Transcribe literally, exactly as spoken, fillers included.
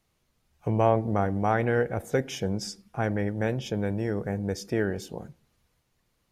Among my minor afflictions I may mention a new and mysterious one.